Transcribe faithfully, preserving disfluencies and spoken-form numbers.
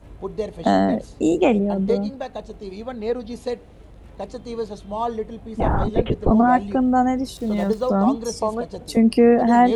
put their fishing uh, nets and taking back Kachativi. Even Nehruji said Kachativi is a small little piece ya, of island with no value. So that is how Congress sees Kachativi. Çünkü her